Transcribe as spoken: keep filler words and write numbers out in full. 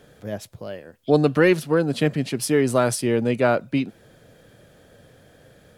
best player. Well, and the Braves were in the championship series last year, and they got beaten